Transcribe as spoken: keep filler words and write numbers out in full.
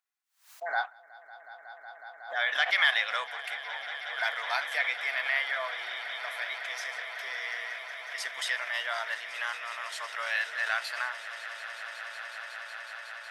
La verdad que me alegró, porque con, con la arrogancia que tienen ellos y lo feliz que se, que, que se pusieron ellos al eliminarnos a nosotros el, el Arsenal,